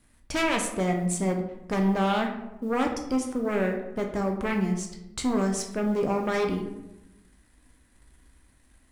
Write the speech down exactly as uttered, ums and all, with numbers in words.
Taras then said, Gundar, what is the word that thou bringest to us from the Almighty?